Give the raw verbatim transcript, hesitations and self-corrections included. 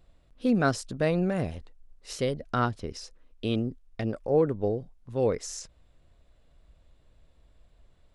"He must have been mad," said Artis in an audible voice.